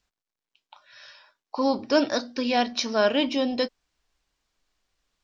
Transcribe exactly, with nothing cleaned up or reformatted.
Клубдун ыктыярчылары жөнүндө